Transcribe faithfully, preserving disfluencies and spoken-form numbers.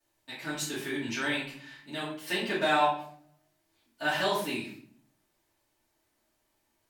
When it comes to food and drink, you know, think about a healthy